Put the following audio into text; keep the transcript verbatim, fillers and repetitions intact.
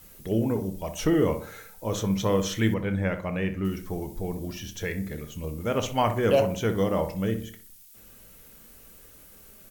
droneoperatør, og som så slipper den her granat løs på, på en russisk tank eller sådan noget. Men hvad er der smart ved at ja. få den til at gøre det automatisk?